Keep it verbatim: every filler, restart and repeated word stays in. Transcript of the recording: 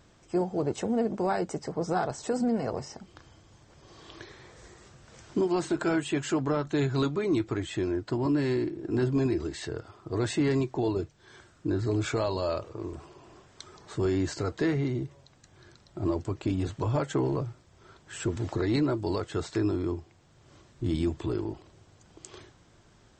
Такі угоди. Чому не відбувається цього зараз? Що змінилося? Ну, власне кажучи, якщо брати глибинні причини, то вони не змінилися. Росія ніколи не залишала своєї стратегії, а навпаки її збагачувала, щоб Україна була частиною її впливу.